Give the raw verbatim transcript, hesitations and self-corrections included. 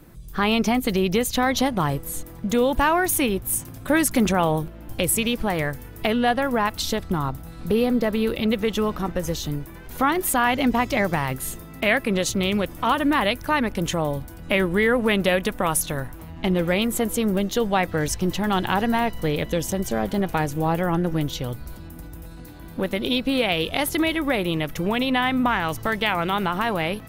high-intensity discharge headlights, dual power seats, cruise control, a C D player, a leather-wrapped shift knob, B M W individual composition, front side impact airbags, air conditioning with automatic climate control, a rear window defroster, and the rain-sensing windshield wipers can turn on automatically if their sensor identifies water on the windshield. With an E P A estimated rating of twenty-nine miles per gallon on the highway,